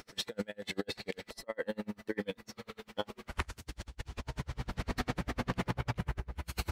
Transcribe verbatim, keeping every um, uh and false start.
We're just going to manage the risk here. Start in three minutes.